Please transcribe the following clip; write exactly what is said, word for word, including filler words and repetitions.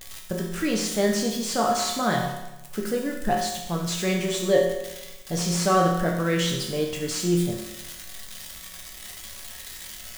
But the priest fancied he saw a smile quickly repressed upon the stranger's lip as he saw the preparations made to receive him.